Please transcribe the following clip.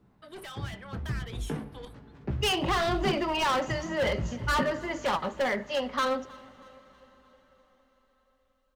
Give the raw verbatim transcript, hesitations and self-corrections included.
不想买这么大的衣服。健康最重要，是不是？其他都是小事儿，健康。